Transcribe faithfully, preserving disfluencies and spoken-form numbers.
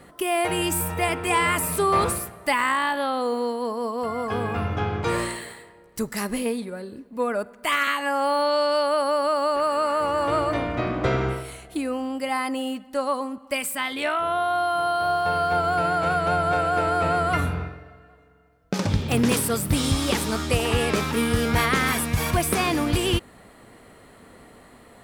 que vístete asustado, tu cabello alborotado y un granito te salió en esos días. No te deprimas, pues en un libro